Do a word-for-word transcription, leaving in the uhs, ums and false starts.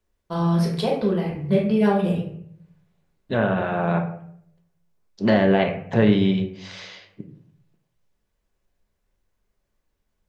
Ờ, suggest tôi là nên đi đâu vậy? Ờ, Đà Lạt thì